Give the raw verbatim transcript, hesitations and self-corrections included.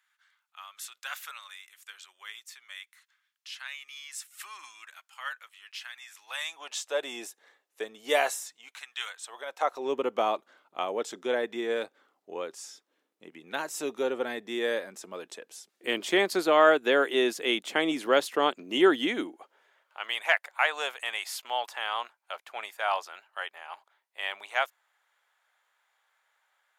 Um, so definitely, if there's a way to make Chinese food a part of your Chinese language studies, then yes, you can do it. So we're going to talk a little bit about uh, what's a good idea, what's maybe not so good of an idea, and some other tips. And chances are there is a Chinese restaurant near you. I mean, heck, I live in a small town of twenty thousand right now, and we have